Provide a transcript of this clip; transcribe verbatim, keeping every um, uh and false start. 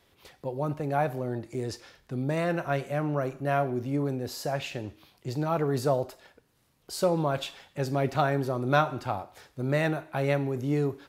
But one thing I've learned is the man I am right now with you in this session is not a result so much as my times on the mountaintop. The man I am with you